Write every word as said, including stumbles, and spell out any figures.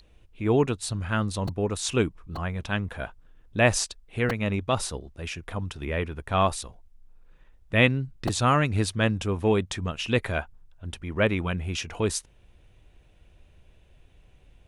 He ordered some hands on board a sloop lying at anchor, lest, hearing any bustle, they should come to the aid of the castle. Then, desiring his men to avoid too much liquor, and to be ready when he should hoist